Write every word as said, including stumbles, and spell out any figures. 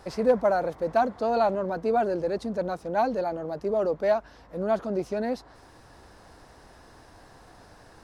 Sirve para respetar todas las normativas del derecho internacional, de la normativa europea, en unas condiciones